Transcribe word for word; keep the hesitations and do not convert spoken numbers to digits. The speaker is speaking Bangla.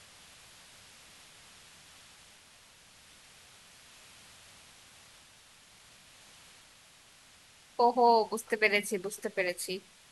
ওহো, বুঝতে পেরেছি বুঝতে পেরেছি।